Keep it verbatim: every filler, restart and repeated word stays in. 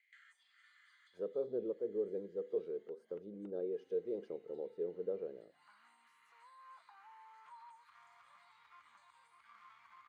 Zapewne dlatego organizatorzy postawili na jeszcze większą promocję wydarzenia.